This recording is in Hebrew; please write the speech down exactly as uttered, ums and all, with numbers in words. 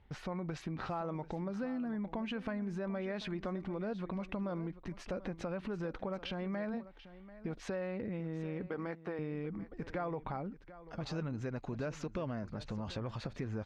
ששנו בשמחה על המקום הזה, אלא ממקום שלפעמים זה מה יש ואיתו נתמודד, וכמו שאתה אומר, תצרף לזה את כל הקשיים האלה, יוצא באמת אתגר לא קל. אבל שזה נקודה סופר מעניינת, מה שאתה אומר, עכשיו לא חשבתי על זה